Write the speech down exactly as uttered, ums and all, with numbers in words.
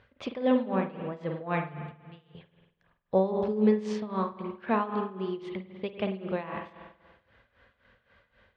Particular morning was a morning in May. All bloom and song and crowding leaves and thickening grass.